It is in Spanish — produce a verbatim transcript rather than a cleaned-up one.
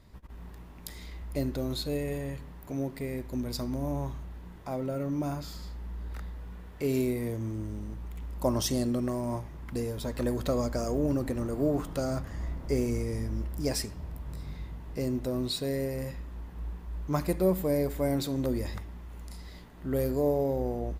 Entonces, como que conversamos a hablar más, eh, conociéndonos, de, o sea, qué le gustaba a cada uno, qué no le gusta, eh, y así. Entonces, más que todo fue, fue en el segundo viaje. Luego